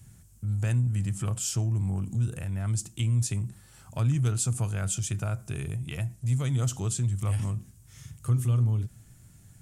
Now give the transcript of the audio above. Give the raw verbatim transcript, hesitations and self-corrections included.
vanvittigt flot solomål ud af nærmest ingenting. Og alligevel så får Real Sociedad, øh, ja, de var egentlig også gået sindssygt flot ja, mål. Kun flotte mål.